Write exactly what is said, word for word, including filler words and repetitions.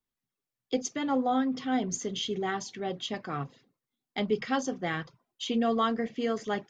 It's been a long time since she last read Chekhov, and because of that, she no longer feels like